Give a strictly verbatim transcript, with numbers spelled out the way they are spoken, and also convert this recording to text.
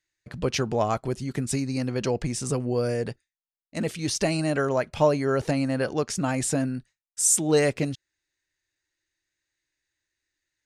like butcher block with, you can see the individual pieces of wood. And if you stain it or like polyurethane it, it looks nice and slick and